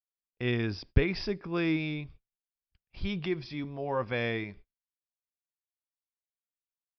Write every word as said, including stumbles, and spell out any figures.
is basically he gives you more of a